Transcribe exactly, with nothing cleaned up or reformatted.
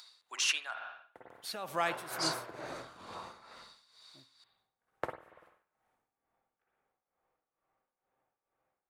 Would she not? Self-righteousness.